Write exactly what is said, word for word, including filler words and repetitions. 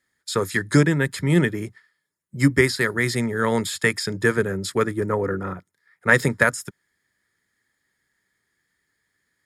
So if you're good in a community, you basically are raising your own stakes and dividends, whether you know it or not. And I think that's the